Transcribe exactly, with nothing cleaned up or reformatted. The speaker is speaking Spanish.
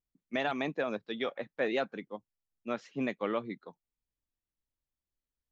meramente donde estoy yo es pediátrico, no es ginecológico.